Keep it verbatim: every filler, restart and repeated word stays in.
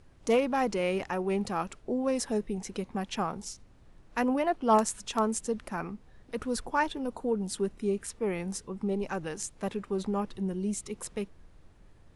Day by day I went out, always hoping to get my chance, and when at last the chance did come, it was quite in accordance with the experience of many others that it was not in the least expected.